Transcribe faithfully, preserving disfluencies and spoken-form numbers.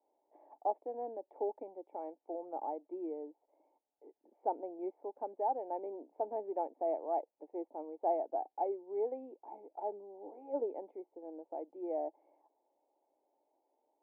often in the talking to try and form the ideas, something useful comes out. And I mean, sometimes we don't say it right the first time we say it, but I really, I, I'm really interested in this idea